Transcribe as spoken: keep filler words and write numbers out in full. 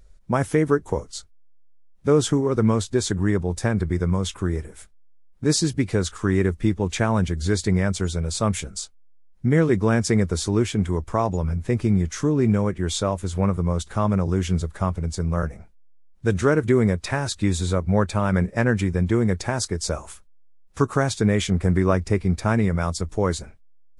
My favorite quotes. Those who are the most disagreeable tend to be the most creative. This is because creative people challenge existing answers and assumptions. Merely glancing at the solution to a problem and thinking you truly know it yourself is one of the most common illusions of competence in learning. The dread of doing a task uses up more time and energy than doing a task itself. Procrastination can be like taking tiny amounts of poison.